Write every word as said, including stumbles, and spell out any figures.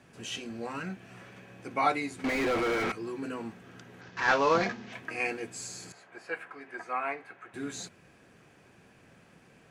Machine one. The body's made of an aluminum alloy, and it's specifically designed to produce